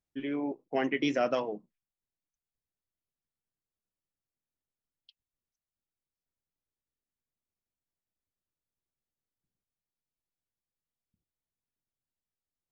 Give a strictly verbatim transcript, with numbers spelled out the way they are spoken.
Value quantity ज्यादा हो।